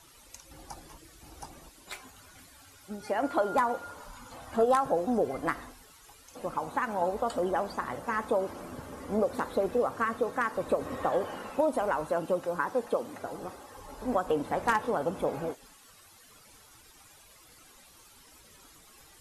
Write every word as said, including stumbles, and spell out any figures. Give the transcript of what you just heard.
想退休，退休好悶啊！做後生我好多退休晒，加租五六十歲都話加租加到做唔到，搬上樓上做做下都做唔到咯。咁我哋唔使加租係咁做去。